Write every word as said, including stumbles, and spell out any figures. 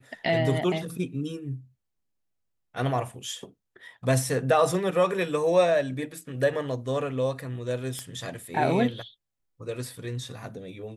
آه الدكتور آه شفيق مين؟ انا ما اعرفوش. بس ده اظن الراجل اللي هو اللي بيلبس دايما نظارة، اللي هو كان مدرس مش عارف ايه اقول. اللي- مدرس فرنش لحد ما يجيبه